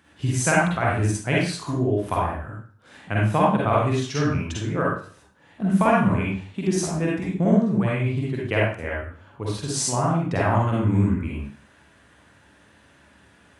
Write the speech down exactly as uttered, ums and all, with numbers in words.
He sat by his ice-cool fire and thought about his journey to the Earth, and finally he decided the only way he could get there was to slide down a moonbeam.